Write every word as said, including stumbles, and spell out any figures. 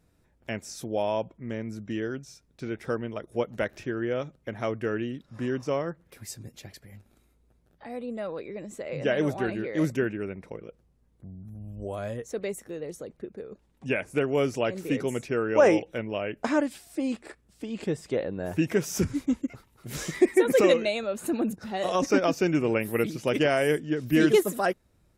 and swab men's beards to determine like what bacteria and how dirty beards are. Can we submit Jack's beard? I already know what you're gonna say. Yeah, it was dirtier. It. it was dirtier than toilet. What? So basically, there's like poo poo. Yes, there was like and fecal beards. material Wait, and like. How did fec fecus get in there? Fecus. Sounds like so, the name of someone's pet. I'll send I'll send you the link, but it's just like yeah, yeah beards. Fecus,